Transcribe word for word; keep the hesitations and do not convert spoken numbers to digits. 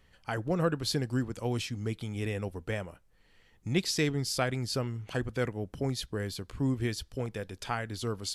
I one hundred percent agree with O S U making it in over Bama. Nick Saban citing some hypothetical point spreads to prove his point that the Tide deserve a